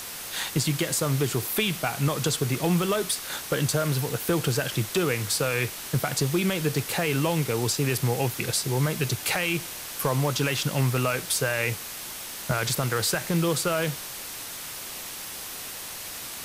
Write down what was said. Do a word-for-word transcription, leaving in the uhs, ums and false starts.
is you get some visual feedback, not just with the envelopes, but in terms of what the filter is actually doing. So in fact, if we make the decay longer, we'll see this more obvious. So we'll make the decay for our modulation envelope, say, uh, just under a second or so.